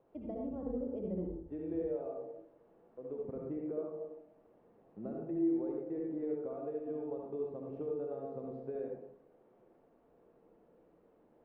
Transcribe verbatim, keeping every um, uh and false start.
ಧನ್ಯವಾದಗಳು ಎಂದರು. ಜಿಲ್ಲೆಯ ಒಂದು ಪ್ರತೀಕ ನಂದಿ ವೈದ್ಯಕೀಯ ಕಾಲೇಜು ಮತ್ತು ಸಂಶೋಧನಾ ಸಂಸ್ಥೆ